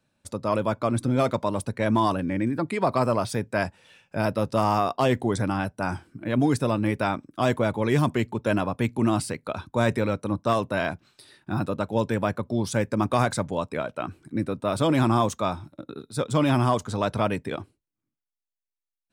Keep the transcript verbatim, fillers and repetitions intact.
tota, oli vaikka onnistunut jalkapallosta tekemään maalin, niin, niin niitä on kiva katsella sitten ää, tota, aikuisena että, ja muistella niitä aikoja, kun oli ihan pikkutenävä, pikkunassikka, kun äiti oli ottanut talteen, ää, tota, kun oltiin vaikka kuusi, seitsemän, kahdeksan-vuotiaita, niin tota, se on ihan hauska, se, se on ihan hauska sellainen traditio.